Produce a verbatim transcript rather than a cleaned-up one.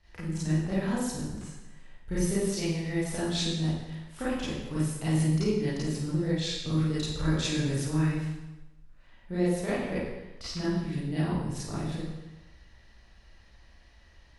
met their husbands, persisting in her assumption that Frederick was as indignant as Mellersh over the departure of his wife, whereas Frederick did not even know his wife had